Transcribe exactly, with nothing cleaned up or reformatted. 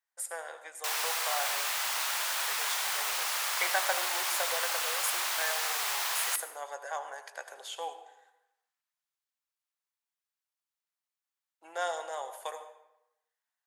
essa visão tão clara que a gente tem. Quem tá fazendo muito isso agora também assim, é o System of a Down, né, que tá tendo show. Não, não, foram